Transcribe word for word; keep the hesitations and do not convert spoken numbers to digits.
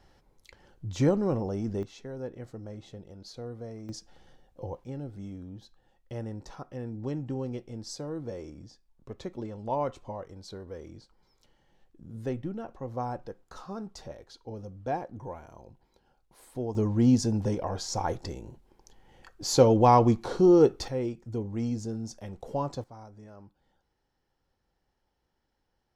Generally, they share that information in surveys or interviews, and in t- and when doing it in surveys, particularly in large part in surveys, they do not provide the context or the background for the reason they are citing. So while we could take the reasons and quantify them